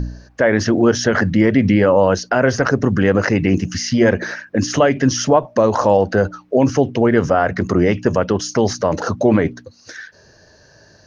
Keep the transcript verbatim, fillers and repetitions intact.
tydens 'n oorsig deur die D A is ernstige probleme geïdentifiseer, insluitend swak bougehalte, onvoltooide werk en projekte wat tot stilstand gekom het.